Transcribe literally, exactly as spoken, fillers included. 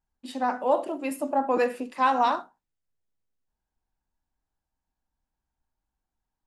tirar outro visto para poder ficar lá?